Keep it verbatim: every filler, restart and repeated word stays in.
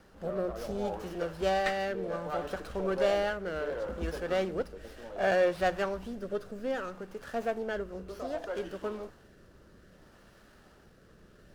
romantique, dix-neuvième, ou un vampire trop moderne, qui est au soleil ou autre. Euh, j'avais envie de retrouver un côté très animal au vampire et de remonter